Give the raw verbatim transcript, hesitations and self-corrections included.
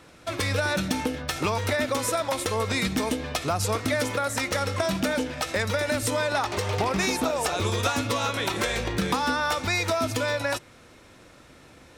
Olvidar lo que gozamos toditos, las orquestas y cantantes en Venezuela, bonito. Saludando a mi gente. Amigos venezolanos.